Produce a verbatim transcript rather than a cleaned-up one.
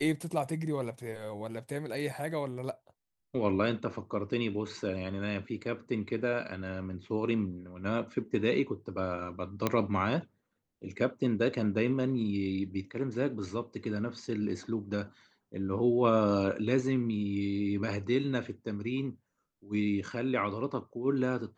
ايه، بتطلع تجري ولا بت... ولا بتعمل اي حاجة ولا لا؟ والله انت فكرتني. بص يعني انا في كابتن كده، انا من صغري من وانا في ابتدائي كنت ب- بتدرب معاه. الكابتن ده كان دايما ي- بيتكلم زيك بالظبط كده، نفس الاسلوب ده، اللي هو لازم يبهدلنا في التمرين ويخلي عضلاتك كلها